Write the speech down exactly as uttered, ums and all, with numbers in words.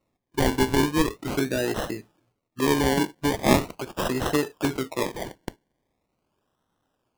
while the river Euphrates roll on will have a crescent overcropping.